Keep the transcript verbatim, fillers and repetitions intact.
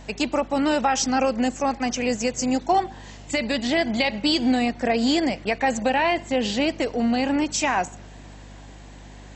який пропонує ваш Народний фронт на чолі з Яценюком, це бюджет для бідної країни, яка збирається жити у мирний час.